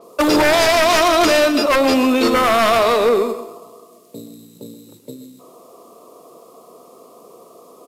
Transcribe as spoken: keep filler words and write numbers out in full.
The one and only love.